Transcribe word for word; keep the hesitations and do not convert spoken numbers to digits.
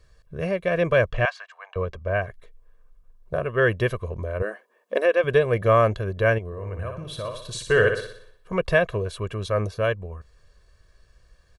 They had got in by a passage window at the back. Not a very difficult matter, and had evidently gone to the dining room and helped themselves to spirits from a tantalus which was on the sideboard.